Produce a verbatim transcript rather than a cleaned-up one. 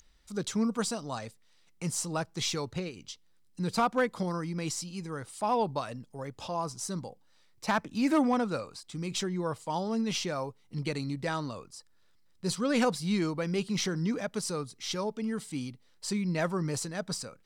for the two hundred percent Life and select the show page. In the top right corner, you may see either a follow button or a pause symbol. Tap either one of those to make sure you are following the show and getting new downloads. This really helps you by making sure new episodes show up in your feed so you never miss an episode.